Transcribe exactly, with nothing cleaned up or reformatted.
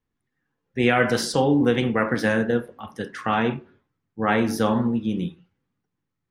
They are the sole living representative of the tribe Rhizomyini.